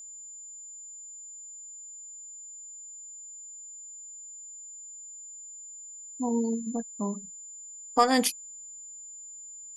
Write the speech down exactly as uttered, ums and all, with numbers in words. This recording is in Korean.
어, 맞죠. 저는, 주-